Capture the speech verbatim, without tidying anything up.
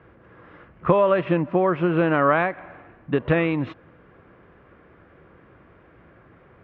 Coalition forces in Iraq detained